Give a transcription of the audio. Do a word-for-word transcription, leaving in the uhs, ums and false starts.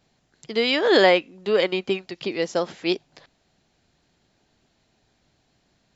Do you like do anything to keep yourself fit?